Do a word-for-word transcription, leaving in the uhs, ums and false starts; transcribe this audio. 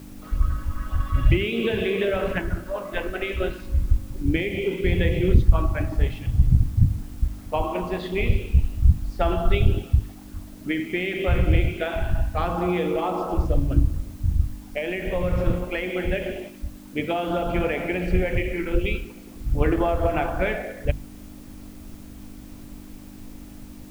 Being the leader of Central Court, Germany was made to pay the huge compensation. Compensation is something we pay for make, causing a loss to someone. Allied powers have claimed that because of your aggressive attitude only, World War One occurred.